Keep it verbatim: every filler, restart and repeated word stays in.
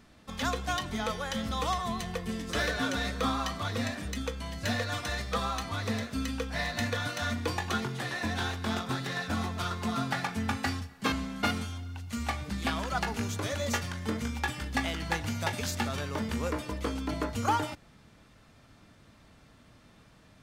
Ya han cambiado el nombre. Se la ve como ayer, se la ve como ayer. Elena la Comanchera, caballero, vamos a ver. Y ahora con ustedes, el ventajista de los pueblos.